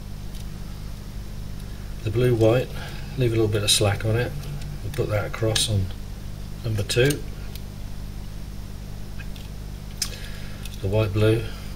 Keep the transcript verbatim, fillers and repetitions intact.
the blue white, leave a little bit of slack on it, we'll put that across on number two, the white blue,